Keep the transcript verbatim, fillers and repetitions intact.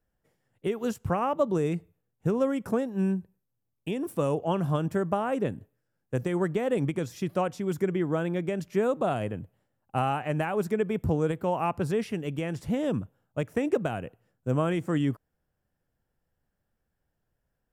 It was probably Hillary Clinton info on Hunter Biden that they were getting because she thought she was going to be running against Joe Biden. Uh, and that was going to be political opposition against him. Like, think about it. The money for Ukraine.